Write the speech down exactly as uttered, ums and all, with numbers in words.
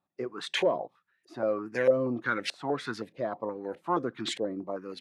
it was twelve. So their own kind of sources of capital were further constrained by those